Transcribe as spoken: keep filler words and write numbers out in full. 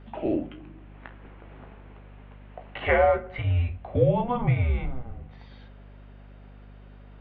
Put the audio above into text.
Catecholamines.